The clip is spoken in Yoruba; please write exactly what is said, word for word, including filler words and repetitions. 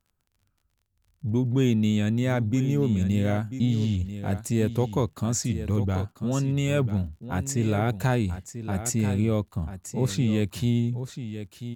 Gbogbo ènìyàn ni a bí ní òmìnira, iyì àti ẹ̀tọ́ kọ̀ọ̀kan sì dọ́gba. Wọ́n ní ẹ̀bùn àti làákàyè àti ẹ̀rí ọkàn, ó sì yẹ kí